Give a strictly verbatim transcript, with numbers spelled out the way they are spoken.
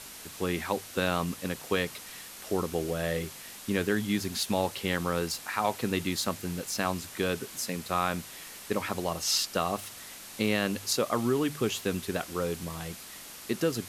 quickly help them in a quick, portable way. You know, they're using small cameras. How can they do something that sounds good, but at the same time, they don't have a lot of stuff? And so I really push them to that Rode mic. It does a